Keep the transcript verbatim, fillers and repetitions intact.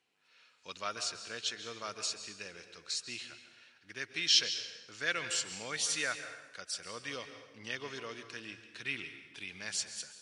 Od dvadeset trećeg do dvadeset devetog stiha, gdje piše: verom su Mojsija, kad se rodio, njegovi roditelji krili tri meseca,